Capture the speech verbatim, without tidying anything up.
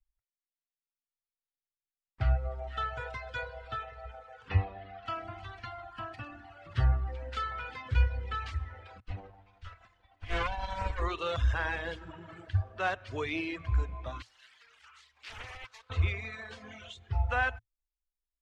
You're the hand that waved goodbye, tears that